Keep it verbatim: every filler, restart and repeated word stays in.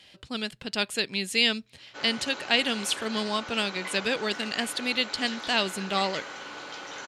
Plymouth Patuxent Museum and took items from a Wampanoag exhibit worth an estimated ten thousand dollars.